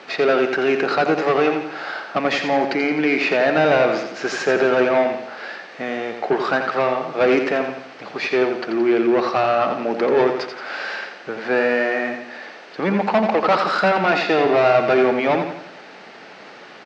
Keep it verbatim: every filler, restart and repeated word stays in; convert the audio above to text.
של הריטריט. אחד הדברים המשמעותיים להישען עליו זה סדר היום. כולכם כבר ראיתם, אני חושב, הוא תלוי על לוח המודעות, ותמיד מקום כל כך אחר מאשר ב- ביום יום.